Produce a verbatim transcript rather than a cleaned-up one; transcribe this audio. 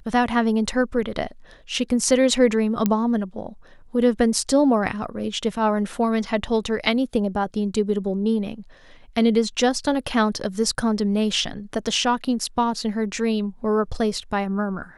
without having interpreted it. She considers her dream abominable, would have been still more outraged if our informant had told her anything about the indubitable meaning, and it is just on account of this condemnation that the shocking spots in her dream were replaced by a murmur.